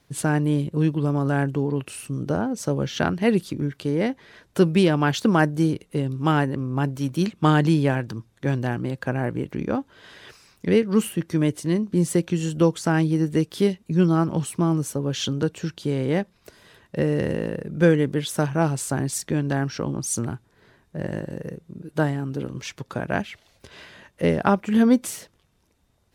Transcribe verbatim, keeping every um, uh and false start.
insani uygulamalar doğrultusunda savaşan her iki ülkeye tıbbi amaçlı maddi e, mali, maddi değil mali yardım göndermeye karar veriyor. Ve Rus hükümetinin bin sekiz yüz doksan yedideki Yunan-Osmanlı Savaşı'nda Türkiye'ye e, böyle bir Sahra Hastanesi göndermiş olmasına e, dayandırılmış bu karar. E, Abdülhamit